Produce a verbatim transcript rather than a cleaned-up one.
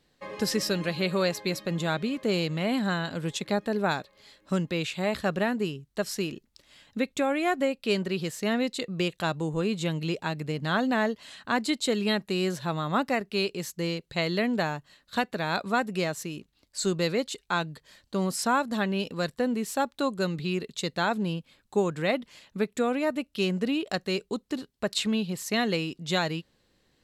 ਤੁਸੀਂ ਸੁਣ ਰਹੇ ਹੋ ਐਸ ਬੀ ਐਸ ਪੰਜਾਬੀ ਤੇ ਮੈਂ ਹਾਂ ਰੁਚਿਕਾ ਤਲਵਾਰ। ਹੁਣ ਪੇਸ਼ ਹੈ ਖਬਰਾਂ ਦੀ ਤਫਸੀਲ। ਵਿਕਟੋਰੀਆ ਦੇ ਕੇਂਦਰੀ ਹਿੱਸਿਆਂ ਵਿੱਚ ਬੇਕਾਬੂ ਹੋਈ ਜੰਗਲੀ ਅੱਗ ਦੇ ਨਾਲ-ਨਾਲ ਅੱਜ ਚੱਲੀਆਂ ਤੇਜ਼ ਹਵਾਵਾਂ ਕਰਕੇ ਇਸ ਦੇ ਫੈਲਣ ਦਾ ਖਤਰਾ ਵੱਧ ਗਿਆ ਸੀ। ਸੂਬੇ ਵਿੱਚ ਅੱਗ ਤੋਂ ਸਾਵਧਾਨੀ ਵਰਤਣ ਦੀ ਸਭ ਤੋਂ ਗੰਭੀਰ ਚੇਤਾਵਨੀ ਕੋਡ ਰੈੱਡ ਵਿਕਟੋਰੀਆ ਦੇ ਕੇਂਦਰੀ ਅਤੇ ਉੱਤਰ ਪੱਛਮੀ ਹਿੱਸਿਆਂ ਲਈ ਜਾਰੀ